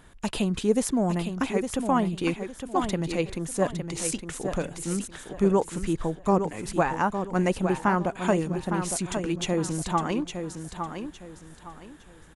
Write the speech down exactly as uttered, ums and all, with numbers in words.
I came to you this morning. I, I hope to morning. find you, to not find imitating you, certain deceitful persons who look for people God knows where, when they can be found at home at any suitably chosen time.